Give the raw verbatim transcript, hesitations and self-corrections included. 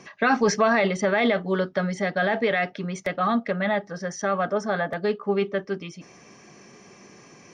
Rahvusvahelise väljakuulutamisega läbirääkimistega hankemenetluses saavad osaleda kõik huvitatud isikud.